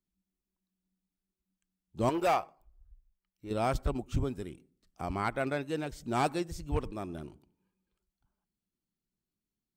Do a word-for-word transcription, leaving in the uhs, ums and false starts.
దొంగ ఈ రాష్ట్ర ముఖ్యమంత్రి. ఆ మాట అనడానికే నాకు నాకైతే సిగ్గుపడుతున్నాను నేను.